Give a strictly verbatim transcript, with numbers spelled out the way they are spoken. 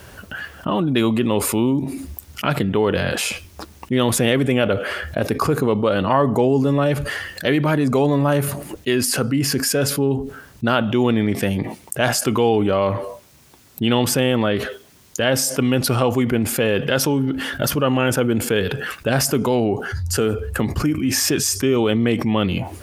I don't need to go get no food. I can DoorDash. You know what I'm saying? Everything at a at the click of a button. Our goal in life, everybody's goal in life is to be successful, not doing anything. That's the goal, y'all. You know what I'm saying? Like, that's the mental health we've been fed. That's what we, that's what our minds have been fed. That's the goal, to completely sit still and make money.